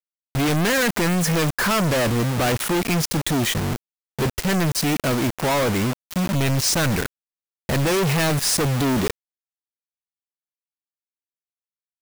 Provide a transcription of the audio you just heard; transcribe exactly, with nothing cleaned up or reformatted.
The Americans have combated by free institution the tendency of equality to keep men sunder, and they have subdued it.